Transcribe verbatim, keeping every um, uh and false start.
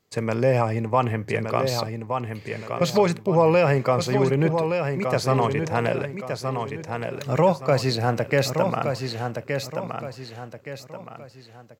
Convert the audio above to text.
Leahin vanhempien kanssa. vanhempien kanssa. Jos voisit puhua Leahin kanssa juuri nyt, mitä sanoisit hänelle? Mitä sanoisit hänelle? Rohkaisisi häntä kestämään. Rohkaisisi häntä kestämään.